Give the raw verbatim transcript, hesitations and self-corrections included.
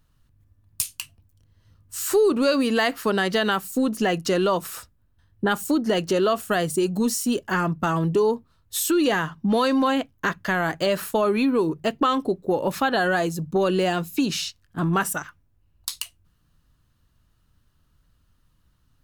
Food wey we like for Naija na food like jollof. Na food like jollof rice, egusi and poundo, suya, moi moi, akara, efo riro, ekpankukwo, ofada rice, bole and fish and masa.